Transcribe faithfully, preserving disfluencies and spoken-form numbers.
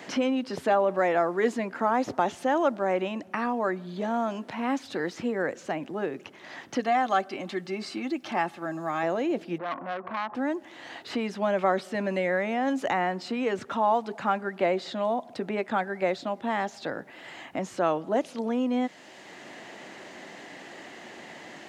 continue to celebrate our risen Christ by celebrating our young pastors here at Saint Luke. Today, I'd like to introduce you to Catherine Riley. If you don't know Catherine, she's one of our seminarians, and she is called to congregational to be a congregational pastor. And so let's lean in.